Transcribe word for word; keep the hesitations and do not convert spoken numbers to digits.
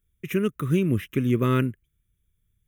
چھُنہٕ کٕہۭنۍ مُشکل یِوان۔